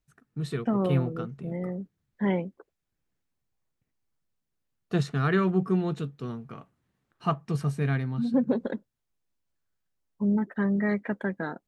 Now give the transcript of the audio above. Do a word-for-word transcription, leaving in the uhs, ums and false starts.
ですか？むしろこう嫌悪そうです感っていうか。ね。はい。確かにあれは僕もちょっとなんか、ハッとさせられましたね。こんな考え方が